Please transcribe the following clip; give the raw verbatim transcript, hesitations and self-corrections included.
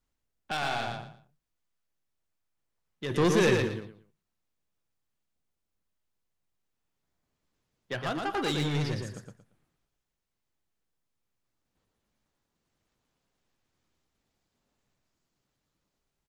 ああ。いや、どうせですよ。いや、ハンターハンターいいイメージじゃないですか。